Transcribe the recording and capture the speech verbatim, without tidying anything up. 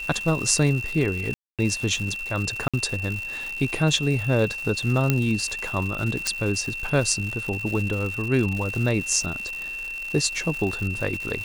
At about the same period, when these visions began to come to him, he casually heard that a man used to come and expose his person before the window of a room where the maids sat. This troubled him vaguely.